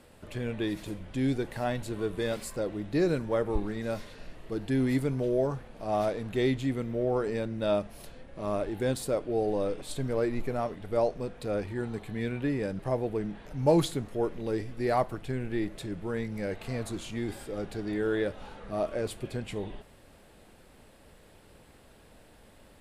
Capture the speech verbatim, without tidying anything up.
Opportunity to do the kinds of events that we did in Weber Arena, but do even more, uh, engage even more in uh, uh, events that will uh, stimulate economic development uh, here in the community, and probably most importantly, the opportunity to bring uh, Kansas youth uh, to the area uh, as potential